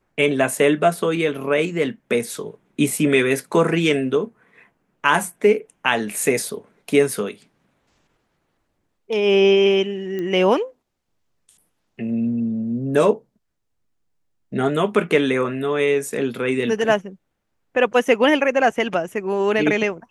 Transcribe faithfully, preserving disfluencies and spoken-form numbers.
En la selva soy el rey del peso, y si me ves corriendo, hazte al seso. ¿Quién soy? ¿El león? Mm, No, no, no, porque el león no es el rey No del es de peso. la selva. Pero pues según el rey de la selva, según el rey Sí, león.